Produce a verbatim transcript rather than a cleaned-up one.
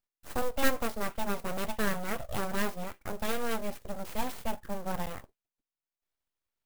Són plantes natives d'Amèrica del Nord i Euràsia on tenen una distribució circumboreal.